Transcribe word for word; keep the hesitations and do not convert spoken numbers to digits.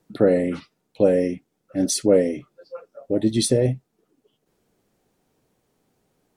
pray, play, and sway. What did you say?